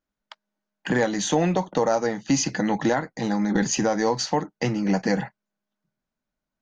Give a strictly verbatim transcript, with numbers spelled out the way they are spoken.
Realizó un doctorado en física nuclear en la Universidad de Oxford en Inglaterra.